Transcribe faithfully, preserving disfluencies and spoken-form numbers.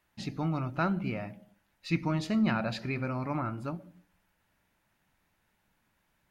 Si pongono tanti "e". Si può insegnare a scrivere un romanzo?